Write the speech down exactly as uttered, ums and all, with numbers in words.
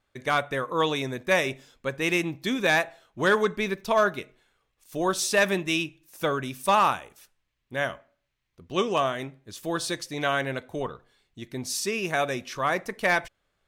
got there early in the day, but they didn't do that. Where would be the target? four seventy thirty-five. Now, the blue line is four sixty-nine and a quarter. You can see how they tried to capture